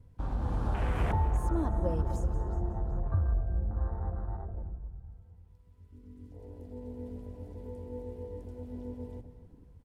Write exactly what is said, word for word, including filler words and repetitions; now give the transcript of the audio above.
Smart Waves.